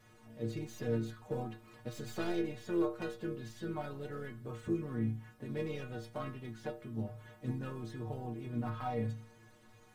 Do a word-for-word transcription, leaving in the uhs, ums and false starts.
As he says, quote, "A society so accustomed to semi-literate buffoonery that many of us find it acceptable in those who hold even the highest